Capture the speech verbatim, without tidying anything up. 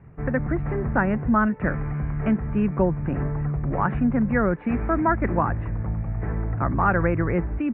For the Christian Science Monitor, and Steve Goldstein, Washington Bureau Chief for MarketWatch. Our moderator is C.